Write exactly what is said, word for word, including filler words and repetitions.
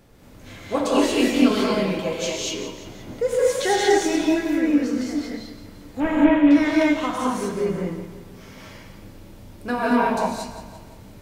What do you think you're going to get you? This is just a game for you, isn't it? Why can't you possibly win? No, I won't.